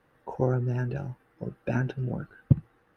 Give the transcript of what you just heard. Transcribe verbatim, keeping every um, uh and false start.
Coromandel or bantam work.